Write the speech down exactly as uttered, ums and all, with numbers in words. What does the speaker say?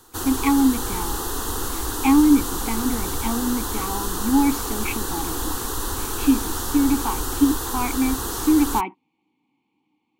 And Ellen McDowell. Ellen is the founder of Ellen McDowell, Your Social Butterfly. She's a certified keep partner, certified